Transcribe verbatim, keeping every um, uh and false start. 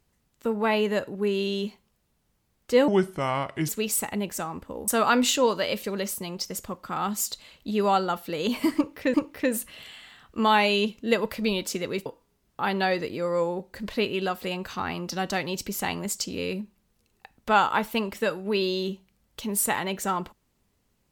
the way that we deal with that is we set an example. So I'm sure that if you're listening to this podcast, you are lovely, because my little community that we've, I know that you're all completely lovely and kind, and I don't need to be saying this to you, but I think that we can set an example.